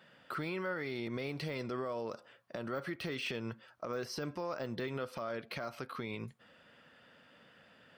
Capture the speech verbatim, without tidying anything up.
Queen Marie maintained the role and reputation of a simple and dignified Catholic queen.